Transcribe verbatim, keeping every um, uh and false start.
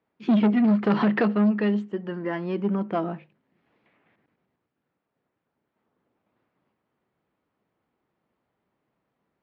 yedi nota var. Kafamı karıştırdım yani. yedi nota var.